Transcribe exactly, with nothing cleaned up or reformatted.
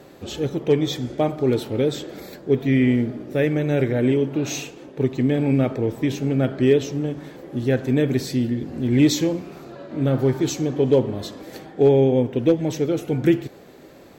Έχω τονίσει πάρα πολλές φορές ότι θα είμαι ένα εργαλείο τους προκειμένου να προωθήσουμε, να πιέσουμε για την έβριση λύσεων, να βοηθήσουμε τον τόπο μας. Ο, τον τόπο μας ο Θεός τον βρήκε.